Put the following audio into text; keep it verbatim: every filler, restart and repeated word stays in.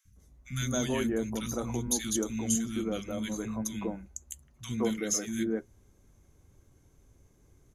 Nagoya contrajo nupcias con un ciudadano de Hong Kong, donde reside